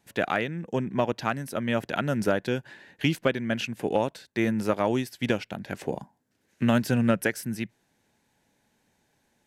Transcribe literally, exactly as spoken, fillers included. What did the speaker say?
auf der einen und Mauretaniens Armee auf der anderen Seite rief bei den Menschen vor Ort den Sahrauis Widerstand hervor. neunzehnhundertsechsundsiebzig